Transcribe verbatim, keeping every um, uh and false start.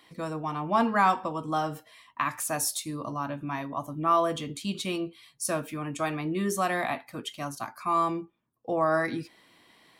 go the one-on-one route, but would love access to a lot of my wealth of knowledge and teaching. So if you want to join my newsletter at coach kales dot com, or you